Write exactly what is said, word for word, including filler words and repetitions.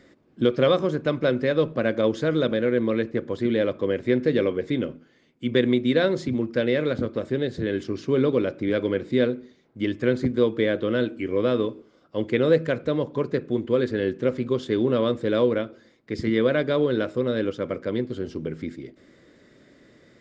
Los trabajos están planteados para causar las menores molestias posibles a los comerciantes y a los vecinos y permitirán simultanear las actuaciones en el subsuelo con la actividad comercial y el tránsito peatonal y rodado, aunque no descartamos cortes puntuales en el tráfico según avance la obra que se llevará a cabo en la zona de los aparcamientos en superficie.